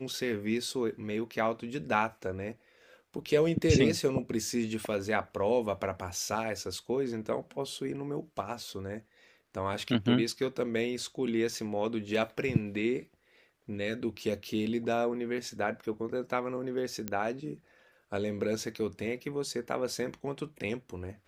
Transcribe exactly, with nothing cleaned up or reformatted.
um serviço meio que autodidata, né? Porque é o Sim, interesse, eu não preciso de fazer a prova para passar essas coisas, então eu posso ir no meu passo, né? Então acho que por uhum, isso que eu também escolhi esse modo de aprender, né, do que aquele da universidade, porque quando eu estava na universidade, a lembrança que eu tenho é que você estava sempre contra o tempo, né?